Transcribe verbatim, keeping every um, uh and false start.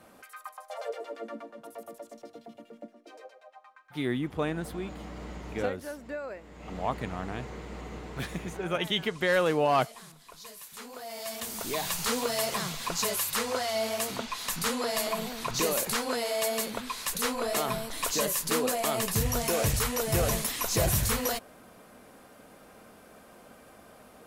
Are you playing this week? He goes, so just do it. I'm walking, aren't I? It's like he can barely walk. Just do it. Yeah. Do it. Uh, just do it. Do it. Just do it. Do it. Uh, just do it. Uh, do it. Do it. Do it. Just do it.